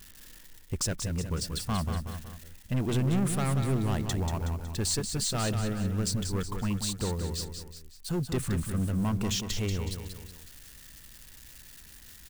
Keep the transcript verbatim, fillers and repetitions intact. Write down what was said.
Excepting it was his father, and it was a newfound delight to Otto to sit beside her and listen to her quaint stories, so different from the monkish tales